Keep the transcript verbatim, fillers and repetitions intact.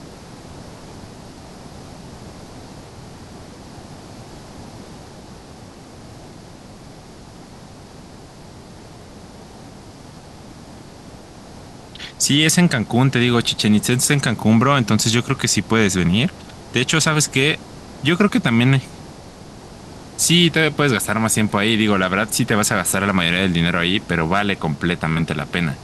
Sí, es en Cancún, te digo, Chichén Itzá es en Cancún, bro, entonces yo creo que sí puedes venir. De hecho, ¿sabes qué? Yo creo que también sí te puedes gastar más tiempo ahí. Digo, la verdad sí te vas a gastar la mayoría del dinero ahí, pero vale completamente la pena.